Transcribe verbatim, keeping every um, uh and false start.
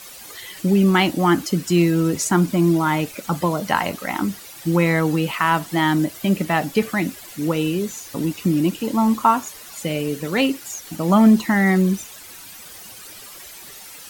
we might want to do something like a bullet diagram, where we have them think about different ways that we communicate loan costs, say the rates, the loan terms.